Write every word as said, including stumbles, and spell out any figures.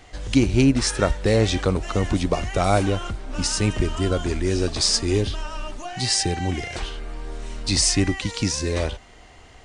guerreira estratégica no campo de batalha e sem perder a beleza de ser, de ser mulher, de ser o que quiser,